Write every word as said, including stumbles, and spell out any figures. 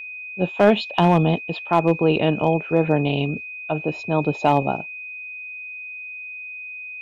The first element is probably an old river name of the Snilldalselva.